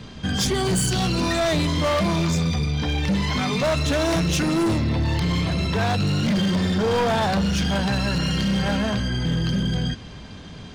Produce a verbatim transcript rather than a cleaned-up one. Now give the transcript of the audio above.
Chasing rainbows, and I loved her true, and that you know I've tried.